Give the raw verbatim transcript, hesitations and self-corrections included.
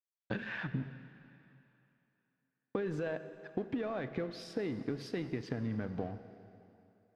Pois é, o pior é que eu sei, eu sei que esse anime é bom.